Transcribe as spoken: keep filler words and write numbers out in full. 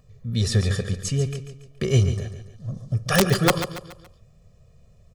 wie soll ich eine Beziehung beenden? Und da habe ich wirklich